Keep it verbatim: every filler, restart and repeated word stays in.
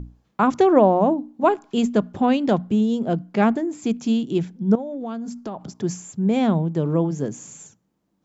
After all, what is the point of being a garden city if no one stops to smell the roses?